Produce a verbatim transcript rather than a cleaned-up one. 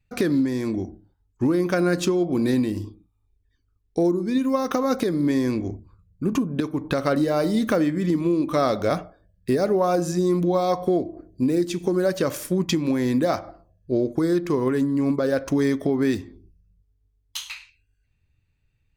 Kabaka Emmengo lwenkana ky'obunene. Olubiri lwa Kabaka Emmengo lutudde ku ttaka lya yiika bibiri mu nkaaga era lwazimbwako n'ekikomera kya fuuti mwenda okwetooloola ennyumba ya Twekobe.